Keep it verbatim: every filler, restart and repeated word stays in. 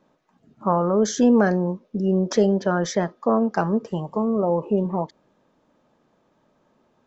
何老師問現正在石崗錦田公路勸學